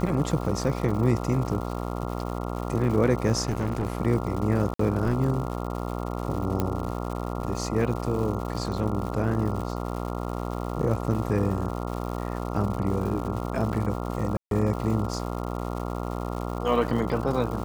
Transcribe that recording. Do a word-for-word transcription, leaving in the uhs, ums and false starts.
Tiene muchos paisajes muy distintos. Tiene lugares que hace tanto frío que nieva todo el año, como desierto, qué sé yo, montañas. Es bastante amplio el, amplio el área de climas. No, lo que me encanta de Argentina